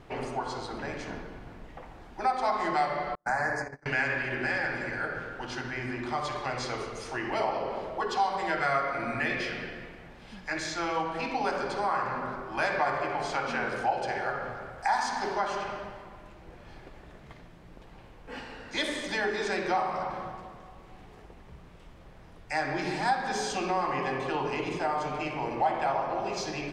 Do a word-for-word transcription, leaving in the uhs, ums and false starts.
the forces of nature. We're not talking about bad humanity to man here, which would be the consequence of free will. We're talking about nature. And so people at the time, led by people such as Voltaire, asked the question, if there is a God, and we had this tsunami that killed eighty thousand people and wiped out a holy city